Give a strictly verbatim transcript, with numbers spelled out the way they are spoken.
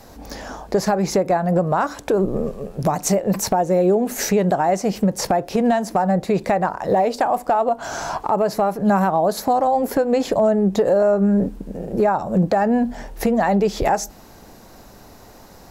Das habe ich sehr gerne gemacht, war zwar sehr jung, vierunddreißig, mit zwei Kindern, es war natürlich keine leichte Aufgabe, aber es war eine Herausforderung für mich und ähm, ja, und dann fing eigentlich erst